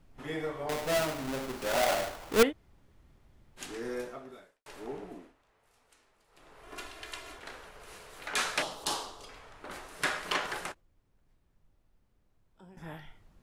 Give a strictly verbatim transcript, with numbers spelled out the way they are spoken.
Been a long time to look at the eye. Really? Yeah, I'll be like, oh. Okay.